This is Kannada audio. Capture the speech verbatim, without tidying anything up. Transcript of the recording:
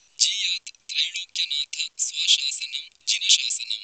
ಜಿಯಾತ್ ತ್ರೈಲೋಕ್ಯನಾಥ ಸ್ವಶಾಸನಂ ಜಿನಶಾಸನಂ